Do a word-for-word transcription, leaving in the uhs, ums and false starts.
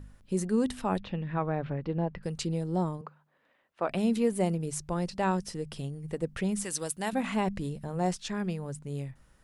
His good fortune, however, did not continue long, for envious enemies pointed out to the king that the princess was never happy unless Charming was near.